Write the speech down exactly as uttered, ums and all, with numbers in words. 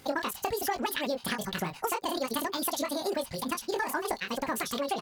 podcast. So please subscribe right out of you to help this podcast grow. Also, if there's anything you'd like to tell us, any subjects you'd like to hear in the quiz, please get in touch. You can follow us on Facebook at facebook dot com slash